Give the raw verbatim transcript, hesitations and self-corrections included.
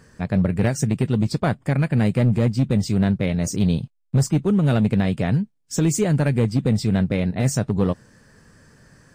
akan bergerak sedikit lebih cepat karena kenaikan gaji pensiunan P N S ini. Meskipun mengalami kenaikan, selisih antara gaji pensiunan P N S satu golongan